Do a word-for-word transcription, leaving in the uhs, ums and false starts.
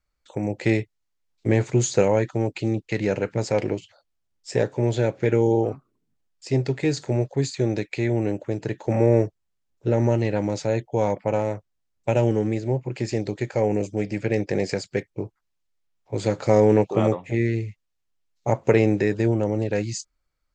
como que me frustraba y como que ni quería repasarlos, sea como sea, pero siento que es como cuestión de que uno encuentre como la manera más adecuada para, para uno mismo, porque siento que cada uno es muy diferente en ese aspecto. O sea, cada uno como Claro. que aprende de una manera distinta.